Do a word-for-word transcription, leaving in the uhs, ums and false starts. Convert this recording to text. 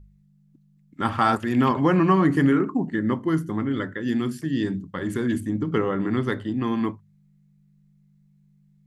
Ajá, sí, no, bueno, no, en general como que no puedes tomar en la calle, no sé si en tu país es distinto, pero al menos aquí no, no.